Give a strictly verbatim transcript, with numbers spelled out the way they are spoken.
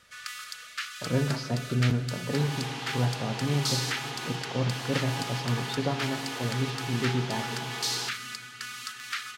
Rõngassäkki meenutab ringi tuletavad meelde, et kord kõrvetada saanud südamele pole miski ligipääseda.